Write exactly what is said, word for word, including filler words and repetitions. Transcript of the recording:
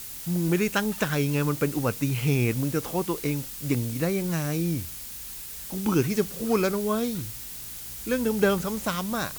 มึงไม่ได้ตั้งใจไงมันเป็นอุบัติเหตุมึงจะโทษตัวเองอย่างนี้ได้ยังไงกูเบื่อที่จะพูดแล้วนะเว้ยเรื่องเดิมๆซ้ำๆอ่ะ